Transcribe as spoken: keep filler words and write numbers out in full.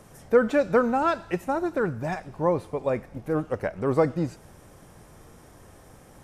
They're just, they're not, it's not that they're that gross, but like, they're, okay, there's like these